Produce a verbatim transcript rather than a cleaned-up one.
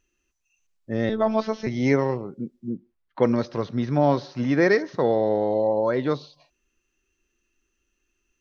Eh, ¿vamos a seguir con nuestros mismos líderes o ellos